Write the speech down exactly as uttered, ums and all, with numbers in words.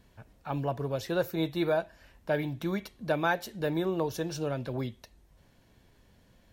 amb l'aprovació definitiva de vint-i-vuit de maig de mil nou-cents noranta-vuit.